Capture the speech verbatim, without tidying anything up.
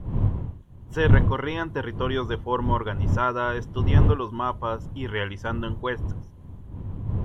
Se recorrían territorios de forma organizada, estudiando los mapas y realizando encuestas.